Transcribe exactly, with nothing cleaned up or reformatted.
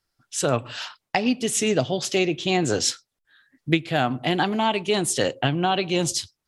So I hate to see the whole state of Kansas become, and I'm not against it. I'm not against